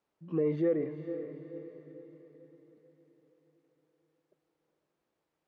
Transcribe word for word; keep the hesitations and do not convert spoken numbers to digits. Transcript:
نيجيريا.